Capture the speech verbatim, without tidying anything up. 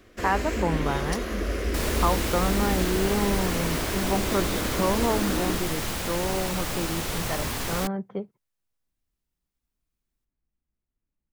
Cada bomba, né? Faltando aí um, um bom produtor, um bom diretor, um roteirista interessante.